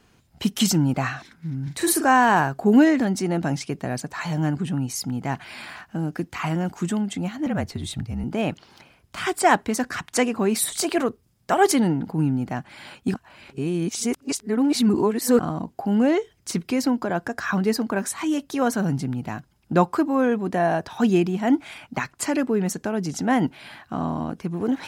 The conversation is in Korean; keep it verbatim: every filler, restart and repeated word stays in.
빅퀴즈입니다. 음, 투수가 공을 던지는 방식에 따라서 다양한 구종이 있습니다. 어, 그 다양한 구종 중에 하나를 맞춰주시면 되는데 타자 앞에서 갑자기 거의 수직으로 떨어지는 공입니다. 이거 어, 공을 집게 손가락과 가운데 손가락 사이에 끼워서 던집니다. 너클볼보다 더 예리한 낙차를 보이면서 떨어지지만 어, 대부분